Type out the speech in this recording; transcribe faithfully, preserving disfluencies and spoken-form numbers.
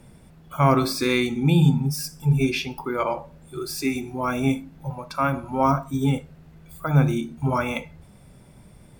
how to say means in Haitian Creole. You'll say moyen. One more time, moyen. Finally, moyen.